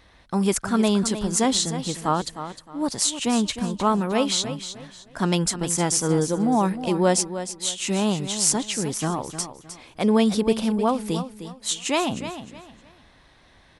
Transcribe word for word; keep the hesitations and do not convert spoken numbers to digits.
On his coming into possession, he thought, what a strange conglomeration. Coming to possess a little more, it was strange, such a result. And when he became wealthy, strange.